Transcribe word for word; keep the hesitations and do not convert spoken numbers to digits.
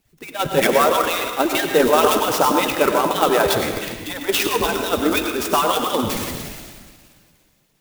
તહેવારોને અન્ય તહેવારોમાં સામેલ કરવામાં આવ્યા છે જે વિશ્વભરના વિવિધ વિસ્તારોમાં